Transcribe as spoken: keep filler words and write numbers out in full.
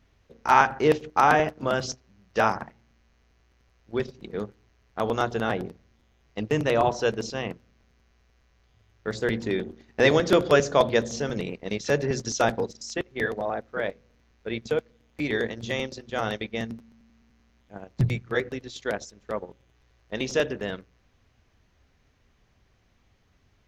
I, if I must die with you, I will not deny you. And then they all said the same. Verse thirty-two, and they went to a place called Gethsemane, and he said to his disciples, sit here while I pray. But he took Peter and James and John and began uh, to be greatly distressed and troubled. And he said to them,